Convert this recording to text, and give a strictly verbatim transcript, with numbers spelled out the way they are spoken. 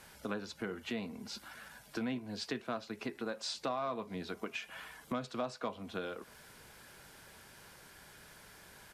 the latest pair of jeans, Dunedin has steadfastly kept to that style of music which most of us got into